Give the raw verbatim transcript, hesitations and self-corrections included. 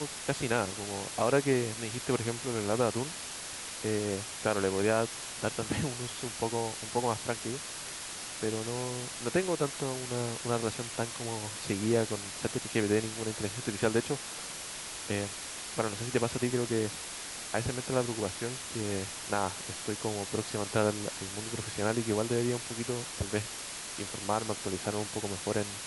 casi nada. Como ahora que me dijiste, por ejemplo, el lata de atún, eh, claro, le podría dar también un uso un poco, un poco más práctico, pero no, no tengo tanto una, una relación tan como seguida con ChatGPT, ninguna inteligencia artificial. De hecho, eh, bueno, no sé si te pasa a ti, creo que a veces me entra la preocupación que, nada, estoy como próximo a entrar al, al mundo profesional y que igual debería un poquito, tal vez, informarme, actualizarme un poco mejor en,